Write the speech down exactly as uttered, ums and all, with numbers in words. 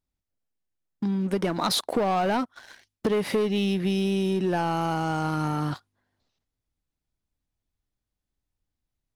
Mm, vediamo, a scuola preferivi la...